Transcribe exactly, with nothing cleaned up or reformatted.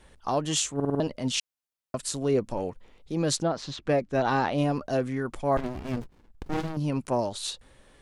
I'll just run and show off to Leopold. He must not suspect that I am of your party and playing him false.